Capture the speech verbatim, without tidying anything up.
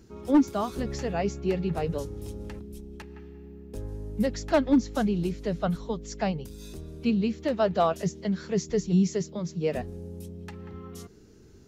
Ons daaglikse reis deur die Bybel. Niks kan ons van die liefde van God skei nie. Die liefde wat daar is in Christus Jesus ons Here.